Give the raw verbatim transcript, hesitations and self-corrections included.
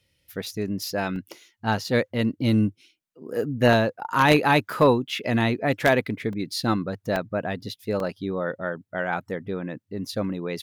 for students. Um, uh, so in in the I I coach and I, I try to contribute some, but uh, but I just feel like you are, are are out there doing it in so many ways.